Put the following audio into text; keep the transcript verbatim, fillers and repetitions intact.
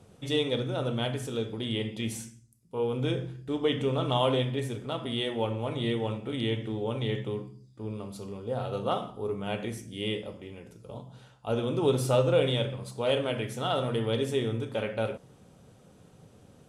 ஏஜேங்கிறது அந்த மேட்ரிக்ஸில் இருக்கக்கூடிய என்ட்ரிஸ். இப்போ வந்து டூ பை டூனா நாலு என்ட்ரிஸ் இருக்குன்னா அப்போ ஏ one one A one two A two one A two டூன்னு நம்ம சொல்லுவோம் இல்லையா, அதை தான் ஒரு மேட்ரிக்ஸ் ஏ அப்படின்னு எடுத்துக்கிறோம். அது வந்து ஒரு சதுர அணியாக இருக்கணும். ஸ்கொயர் மேட்ரிக்ஸ்னால் அதனுடைய வரிசை வந்து கரெக்டாக இருக்கும்.